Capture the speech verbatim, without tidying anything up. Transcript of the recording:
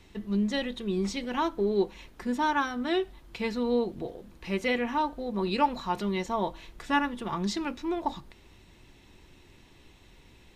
문제를 좀 인식을 하고 그 사람을 계속 뭐 배제를 하고 뭐 이런 과정에서 그 사람이 좀 앙심을 품은 것 같아요.